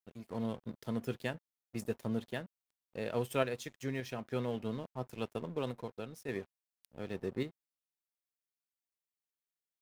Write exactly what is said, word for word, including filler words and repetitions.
ilk onu tanıtırken, biz de tanırken e, Avustralya Açık Junior şampiyon olduğunu hatırlatalım. Buranın kortlarını seviyor. Öyle de bir